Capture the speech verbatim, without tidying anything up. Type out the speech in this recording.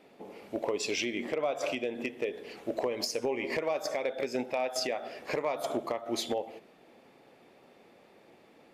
u kojoj se živi hrvatski identitet, u kojem se voli hrvatska reprezentacija, Hrvatsku kakvu smo